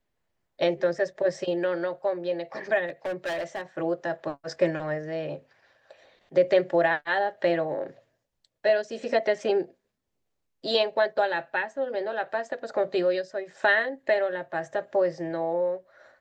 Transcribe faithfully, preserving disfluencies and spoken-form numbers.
Entonces, pues sí, no, no conviene comprar, comprar esa fruta, pues que no es de, de temporada, pero, pero sí, fíjate, sí. Y en cuanto a la pasta, volviendo a la pasta, pues como te digo, yo soy fan, pero la pasta pues no.